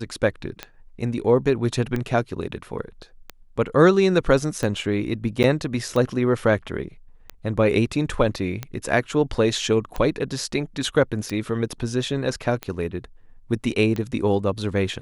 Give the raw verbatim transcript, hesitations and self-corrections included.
expected, in the orbit which had been calculated for it. But early in the present century it began to be slightly refractory, and by eighteen twenty its actual place showed quite a distinct discrepancy from its position as calculated with the aid of the old observations.